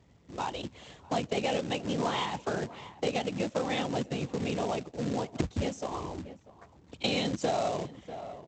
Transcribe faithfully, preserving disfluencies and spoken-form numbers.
body. Like, they gotta make me laugh, or they gotta goof around with me for me to, like, want to kiss on them. And so,